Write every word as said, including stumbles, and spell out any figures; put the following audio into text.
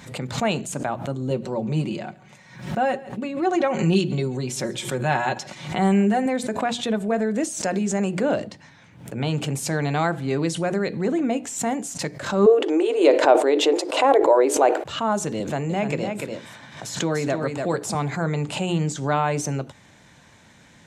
complaints about the liberal media. But we really don't need new research for that, and then there's the question of whether this study's any good. The main concern in our view is whether it really makes sense to code media coverage into categories like positive and negative. A story, a story that reports that on Herman Cain's rise in the